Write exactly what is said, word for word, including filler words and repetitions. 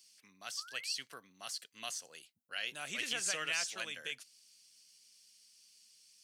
mus like super musk muscly, right? No, he like just has that naturally big.